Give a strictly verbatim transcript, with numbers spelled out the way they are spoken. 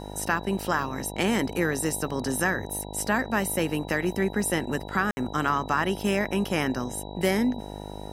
stopping flowers, and irresistible desserts. Start by saving thirty-three percent with Prime on all body care and candles. Then